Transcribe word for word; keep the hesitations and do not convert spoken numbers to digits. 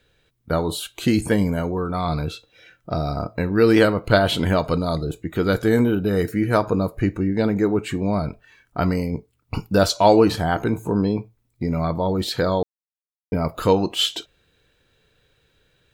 That was key thing, that word honest. Uh, and really have a passion to helping others, because at the end of the day, if you help enough people, you're going to get what you want. I mean, that's always happened for me. You know, I've always helped, you know, I've coached,